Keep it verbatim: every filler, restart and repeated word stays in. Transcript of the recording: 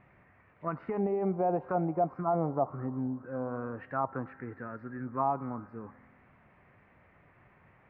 Und hier neben werde ich dann die ganzen anderen Sachen hin äh, stapeln später, also den Wagen und so.